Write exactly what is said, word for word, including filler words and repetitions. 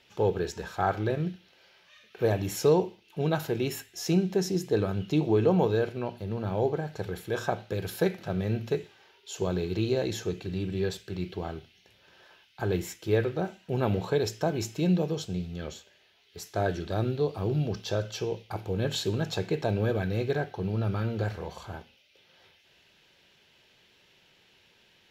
pobres de Haarlem, realizó una feliz síntesis de lo antiguo y lo moderno en una obra que refleja perfectamente su alegría y su equilibrio espiritual. A la izquierda, una mujer está vistiendo a dos niños. Está ayudando a un muchacho a ponerse una chaqueta nueva negra con una manga roja.